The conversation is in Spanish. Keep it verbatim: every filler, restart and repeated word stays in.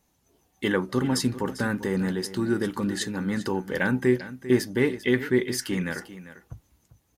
El autor más importante en el estudio del condicionamiento operante es B. F. Skinner.